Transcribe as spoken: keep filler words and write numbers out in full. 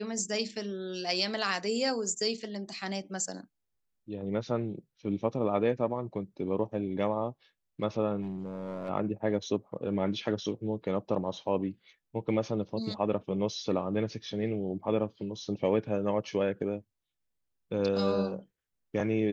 يوم ازاي في الأيام العادية وازاي في الامتحانات مثلا؟ يعني مثلا في الفترة العادية طبعا كنت بروح الجامعة مثلا، آه، عندي حاجة الصبح، ما عنديش حاجة الصبح ممكن أفطر مع أصحابي. ممكن مثلا نفوت مم. محاضرة في النص لو عندنا سكشنين ومحاضرة في النص نفوتها نقعد شوية كده. اه. آه، يعني